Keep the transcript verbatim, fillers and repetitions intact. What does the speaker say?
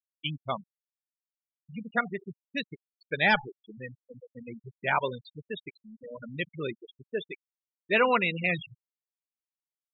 income. You become just a statistic, just an average, and then and, and they just dabble in statistics, and they want to manipulate the statistics. They don't want to enhance you.